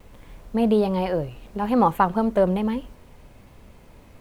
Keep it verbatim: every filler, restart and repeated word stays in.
ไม่ดียังไงเอ่ยเล่าให้หมอฟังเพิ่มเติมได้ไหม